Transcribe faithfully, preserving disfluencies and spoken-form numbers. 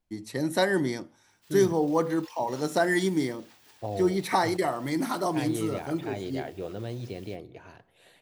前三十名，最后我只跑了个三十一名，就一差一点没拿到名次，很可惜。差一点，有那么一点点遗憾。